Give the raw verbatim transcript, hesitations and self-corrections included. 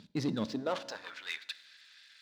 Is it not enough to have lived?